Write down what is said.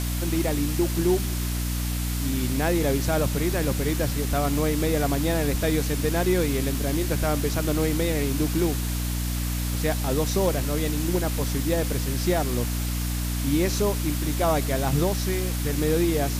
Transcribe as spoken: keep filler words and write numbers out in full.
de ir al Hindú Club y nadie le avisaba a los periodistas, y los periodistas estaban nueve y media de la mañana en el Estadio Centenario y el entrenamiento estaba empezando a nueve y media en el Hindú Club. O sea, a dos horas, no había ninguna posibilidad de presenciarlo. Y eso implicaba que a las doce del mediodía